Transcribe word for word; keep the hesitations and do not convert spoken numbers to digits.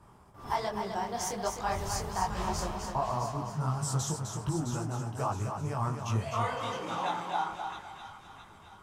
Alam mo ba na si Doc Carlos yung tabi mo sa mga? Aabot na sa sukdulan ng galit ni R J.